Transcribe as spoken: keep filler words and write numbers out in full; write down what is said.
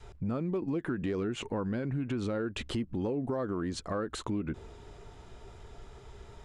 None but liquor dealers or men who desire to keep low groggeries are excluded.